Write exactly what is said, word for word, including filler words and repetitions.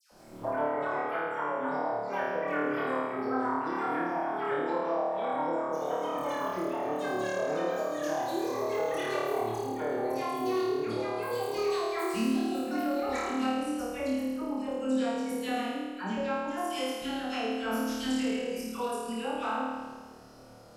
అంతేకాకుండా sales men గా exams నేను చర్యలు తీసుకోవాల్సిందిగా